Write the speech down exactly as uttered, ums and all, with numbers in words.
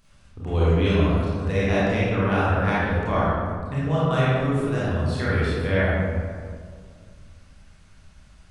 The boy realized that they had taken a rather active part in what might prove for them a serious affair.